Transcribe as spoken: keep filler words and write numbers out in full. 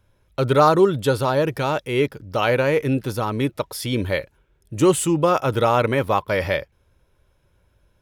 Adrar الجزائر کا ایک دائرۂ انتظامی تقسیم ہے جو صوبہ ادرار میں واقع ہے۔